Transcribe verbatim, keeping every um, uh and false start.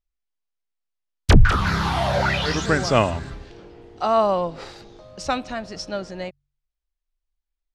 Favorite Prince song? Oh, Sometimes It Snows in April.